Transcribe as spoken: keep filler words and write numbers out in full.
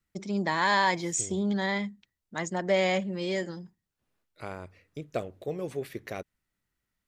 de Trindade, Sim. assim, né? Mas na B R mesmo. Ah, então, como eu vou ficar